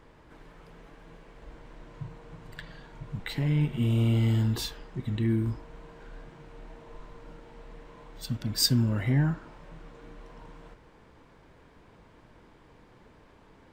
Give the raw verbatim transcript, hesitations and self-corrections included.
Okay, and we can do something similar here.